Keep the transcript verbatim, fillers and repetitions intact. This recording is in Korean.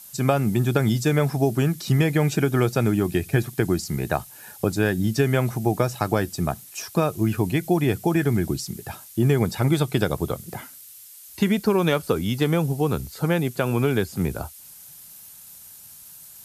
하지만 민주당 이재명 후보 부인 김혜경 씨를 둘러싼 의혹이 계속되고 있습니다. 어제 이재명 후보가 사과했지만 추가 의혹이 꼬리에 꼬리를 물고 있습니다. 이 내용은 장규석 기자가 보도합니다. 티비 토론에 앞서 이재명 후보는 서면 입장문을 냈습니다.